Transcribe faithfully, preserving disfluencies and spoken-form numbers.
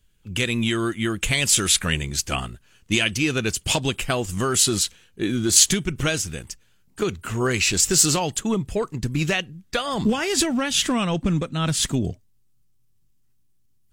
getting your, your cancer screenings done. The idea that it's public health versus the stupid president. Good gracious, this is all too important to be that dumb. Why is a restaurant open but not a school?